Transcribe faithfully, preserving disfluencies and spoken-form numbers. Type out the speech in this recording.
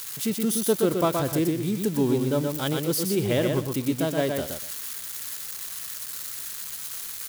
जी तुस्त करपा खातीर गीत गोविंदम आनी असलीं हेर भक्तिगितां गायतात.